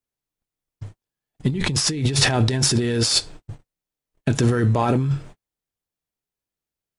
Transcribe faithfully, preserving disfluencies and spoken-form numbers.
And you can see just how dense it is at the very bottom.